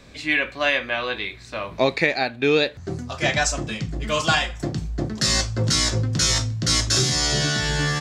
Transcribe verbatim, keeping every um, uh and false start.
you to play a melody, so. Okay, I do it. Okay, I got something. It goes like.